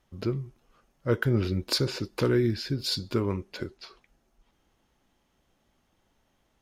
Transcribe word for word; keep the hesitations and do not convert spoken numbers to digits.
ixeddem akken d nettat teṭṭalay-it-id seddaw n tiṭ.